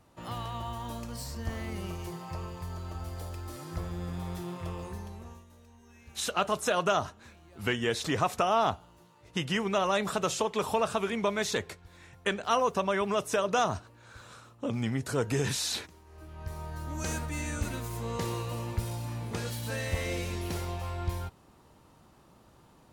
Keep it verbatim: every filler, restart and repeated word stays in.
שעת הצעדה, ויש לי הפתעה. הגיעו נעליים חדשות לכל החברים במשק. אנעל אותם היום לצעדה. אני מתרגש.